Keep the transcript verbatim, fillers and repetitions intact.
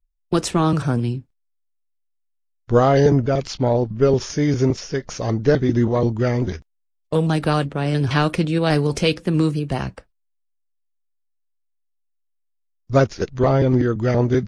What's wrong, honey? Brian got Smallville Season six on D V D while grounded. Oh my God, Brian, how could you? I will take the movie back. That's it, Brian, you're grounded.